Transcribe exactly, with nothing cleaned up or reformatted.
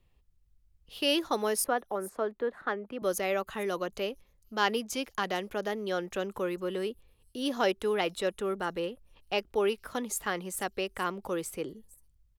সেই সময়ছোৱাত অঞ্চলটোত শান্তি বজাই ৰখাৰ লগতে বাণিজ্যিক আদান প্ৰদান নিয়ন্ত্ৰণ কৰিবলৈ ই হয়তো ৰাজ্যটোৰ বাবে এক পৰীক্ষণ স্থান হিচাপে কাম কৰিছিল।